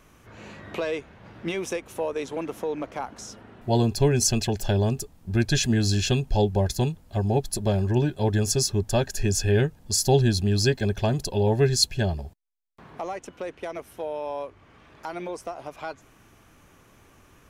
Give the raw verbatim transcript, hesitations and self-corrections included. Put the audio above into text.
play music for these wonderful macaques. While on tour in central Thailand, British musician Paul Barton, are mobbed by unruly audiences who tugged his hair, stole his music and climbed all over his piano. I like to play piano for animals that have had